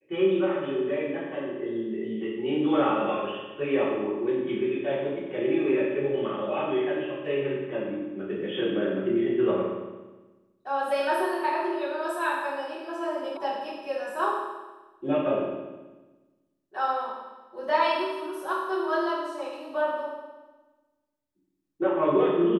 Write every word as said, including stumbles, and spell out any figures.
تاني بقى بيقوم جاي مدخل الاثنين دول على بعض، الشخصيه و- وانت الفيديو بتاعك وانت بتتكلمي، ويركبهم على بعض ويخلي الشخصيه هي اللي تتكلم، ما تبقاش ما, ما تبقيش انت ظاهره. اه، زي مثلا الحاجات اللي بيعملوا مثلا على الفناديل مثلا اللي بتركيب كده، صح؟ لا طبعا. اه. وده هيجيب فلوس اكتر ولا مش هيجيب برضو؟ لا، موضوع الفلوس